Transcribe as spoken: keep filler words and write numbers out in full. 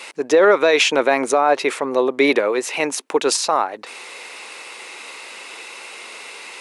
The derivation of anxiety from the libido is hence put aside.